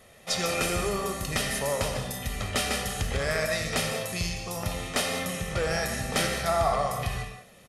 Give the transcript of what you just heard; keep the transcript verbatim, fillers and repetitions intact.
You're looking for betting people, betting the car.